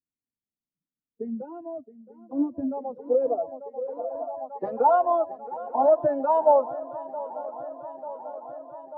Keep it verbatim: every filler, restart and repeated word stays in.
Tengamos o no tengamos pruebas, tengamos o no tengamos